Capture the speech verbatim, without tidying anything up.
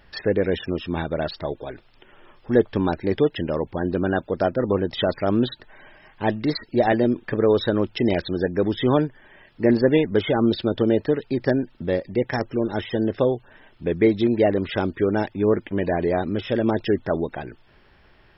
ፌዴሬሽኖች ማህበር አስታውቋል። ሁለቱም አትሌቶች እንደ አውሮፓውያን ዘመን አቆጣጠር በሁለት ሺህ አስራ አምስት አዲስ የዓለም ክብረ ወሰኖችን ያስመዘገቡ ሲሆን ገንዘቤ በ አምስት መቶ ሜትር ኢተን በዴካትሎን አሸንፈው በቤጂንግ የዓለም ሻምፒዮና የወርቅ ሜዳሊያ መሸለማቸው ይታወቃል።